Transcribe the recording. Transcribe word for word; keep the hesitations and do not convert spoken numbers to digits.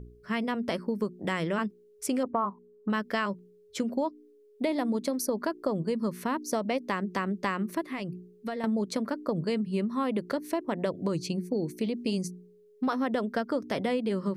hai năm tại khu vực Đài Loan, Singapore, Macau, Trung Quốc. Đây là một trong số các cổng game hợp pháp do Bet tám tám tám phát hành và là một trong các cổng game hiếm hoi được cấp phép hoạt động bởi chính phủ Philippines. Mọi hoạt động cá cược tại đây đều hợp